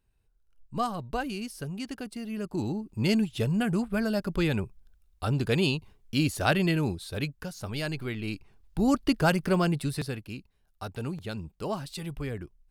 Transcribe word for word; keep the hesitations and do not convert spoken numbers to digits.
మా అబ్బాయి సంగీత కచేరీలకు నేను ఎన్నడూ వెళ్ళలేకపోయాను, అందుకని ఈ సారి నేను సరిగ్గా సమయానికి వెళ్లి, పూర్తి కార్యక్రమాన్ని చూసేసరికి అతను ఎంతో ఆశ్చర్యపోయాడు.